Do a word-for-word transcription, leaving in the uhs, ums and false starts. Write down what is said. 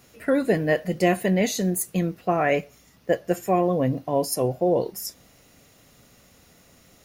proven that the definitions imply that the following also holds.